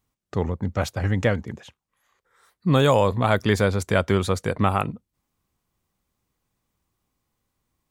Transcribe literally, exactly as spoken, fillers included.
tullut, niin päästään hyvin käyntiin tässä. No joo, vähän kliseisesti ja tylsästi, että mähän